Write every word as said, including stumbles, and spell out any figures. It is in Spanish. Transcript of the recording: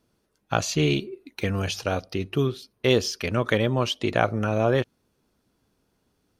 Así que nuestra actitud es que no queremos tirar nada de eso.